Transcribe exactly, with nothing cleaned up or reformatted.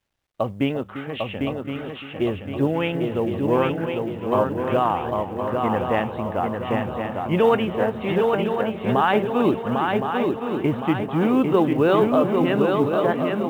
of being a Christian, of being a Christian is doing the work of God in advancing God. In advancing God. You know what he says? You know what he says? My food, my food is to do the will of Him who sent Him.